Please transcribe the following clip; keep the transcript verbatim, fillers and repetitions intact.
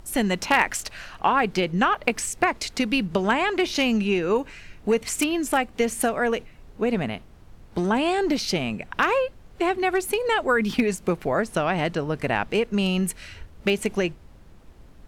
In the text, I did not expect to be blandishing you with scenes like this so early. Wait a minute. Blandishing. I have never seen that word used before, so I had to look it up. It means basically